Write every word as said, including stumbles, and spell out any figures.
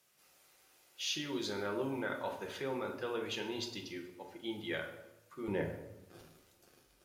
She was an alumna of the Film and Television Institute of India, Pune.